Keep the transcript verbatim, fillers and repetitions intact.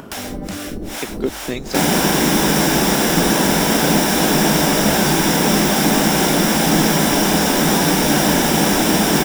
If good things happen.